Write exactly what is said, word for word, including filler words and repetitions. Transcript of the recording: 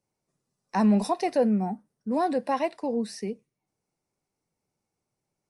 À mon grand étonnement, loin de paraître courroucé